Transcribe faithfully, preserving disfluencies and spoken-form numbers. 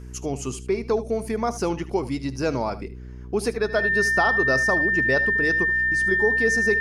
com suspeita ou confirmação de covid dezenove. O secretário de Estado da Saúde, Beto Preto, explicou que esses